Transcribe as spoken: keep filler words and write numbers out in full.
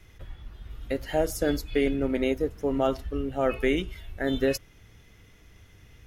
It has since been nominated for multiple Harvey and Destiny